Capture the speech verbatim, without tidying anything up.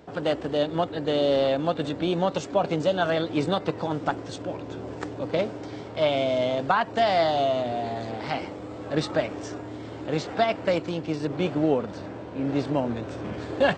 That the, the MotoGP, motorsport in general, is not a contact sport, okay? Uh, but uh, hey, respect. Respect, I think, is a big word in this moment.